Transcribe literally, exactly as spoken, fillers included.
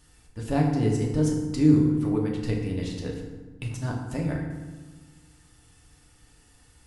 The fact is, it doesn't do for women to take the initiative. It's not fair.